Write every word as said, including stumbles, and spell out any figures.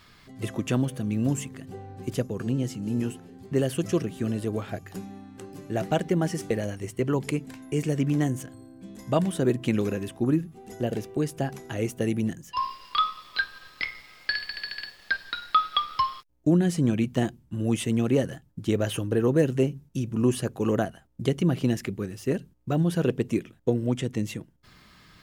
Escuchamos también música, hecha por niñas y niños de las ocho regiones de Oaxaca. La parte más esperada de este bloque es la adivinanza. Vamos a ver quién logra descubrir la respuesta a esta adivinanza. Una señorita muy señoreada, lleva sombrero verde y blusa colorada. ¿Ya te imaginas qué puede ser? Vamos a repetirla, pon mucha atención.